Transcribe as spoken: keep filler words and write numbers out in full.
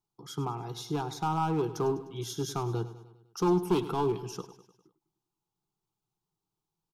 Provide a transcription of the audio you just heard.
是马来西亚沙拉越州仪式上的州最高元首。